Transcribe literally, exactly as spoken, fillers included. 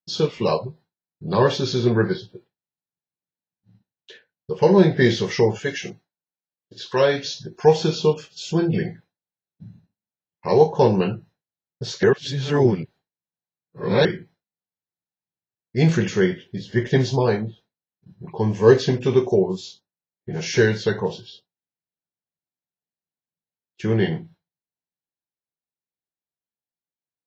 self-love, narcissism revisited. The following piece of short fiction describes the process of swindling, how a conman escapes his rule, right? Infiltrate his victim's mind and converts him to the cause in a shared psychosis. Tune in.